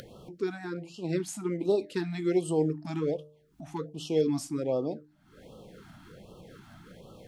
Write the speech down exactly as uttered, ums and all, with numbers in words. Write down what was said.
Yani düşün, hamster'ın bile kendine göre zorlukları var. Ufak bir şey olmasına rağmen.